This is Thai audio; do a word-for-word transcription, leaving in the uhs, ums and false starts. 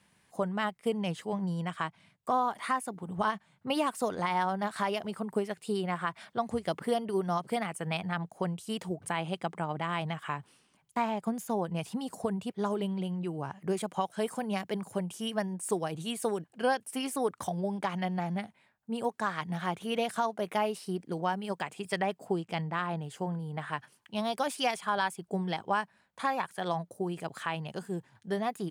คนมากขึ้นในช่วงนี้นะคะก็ถ้าสมมติว่าไม่อยากโสดแล้วนะคะอยากมีคนคุยสักทีนะคะลองคุยกับเพื่อนดูเนาะเพื่อนอาจจะแนะนำคนที่ถูกใจให้กับเราได้นะคะแต่คนโสดเนี่ยที่มีคนที่เราเล็งๆอยู่อ่ะโดยเฉพาะเฮ้ยคนนี้เป็นคนที่มันสวยที่สุดเลิศที่สุดของวงการนั้นๆน่ะมีโอกาสนะคะที่ได้เข้าไปใกล้ชิดหรือว่ามีโอกาสที่จะได้คุยกันได้ในช่วงนี้นะคะยังไงก็เชียร์ชาวราศีกุมแหละว่าถ้าอยากจะลองคุยกับใครเนี่ยก็คือเดินหน้าจีบ